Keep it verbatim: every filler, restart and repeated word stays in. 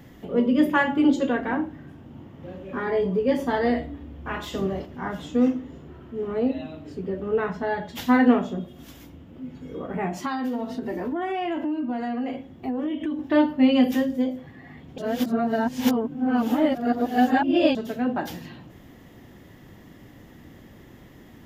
ওইদিকে সাড়ে তিনশো টাকা আর এইদিকে সাড়ে আটশো দেয় আটশো নয় সেটা কোনো না সাড়ে আটশো সাড়ে নশো হ্যাঁ সাড়ে নশো টাকা মানে এরকমই বাজার মানে এমনই টুকটাক হয়ে গেছে যে টাকার বাজার।